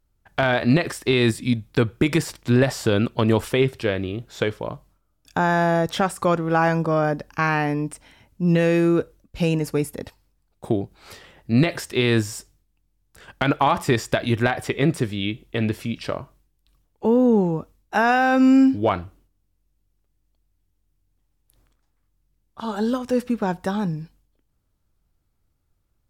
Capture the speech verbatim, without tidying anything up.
Uh, next is you, the biggest lesson on your faith journey so far. Uh, trust God, rely on God, and no pain is wasted. Cool. Next is an artist that you'd like to interview in the future. Oh, um, one. Oh, a lot of those people I've done.